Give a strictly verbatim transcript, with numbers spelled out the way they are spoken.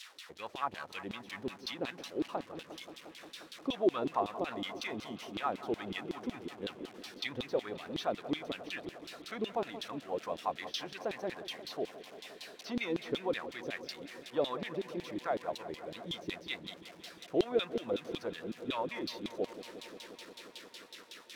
负责发展和人民群众极难筹判的问题。各部门把办理建议提案作为年度重点任务，形成较为完善的规范制度，推动办理成果转化为实实在在的举措。今年全国两会在即，要认真听取代表和委员意见建议，国务院部门负责人要练习或